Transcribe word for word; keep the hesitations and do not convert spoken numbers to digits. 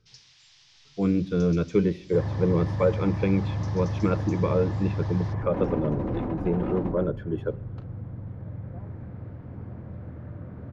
Und, äh, natürlich, wie gesagt, wenn man's falsch anfängt, du hast Schmerzen überall, nicht nur der Muskelkater, sondern die Sehnen irgendwann natürlich halt